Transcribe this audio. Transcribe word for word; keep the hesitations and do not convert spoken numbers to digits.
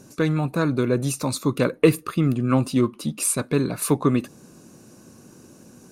expérimentale de la distance focale f' d'une lentille optique s'appelle la focométrie.